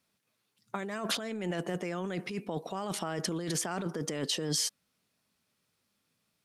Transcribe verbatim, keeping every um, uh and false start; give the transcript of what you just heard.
are now claiming that they're the only people qualified to lead us out of the ditches.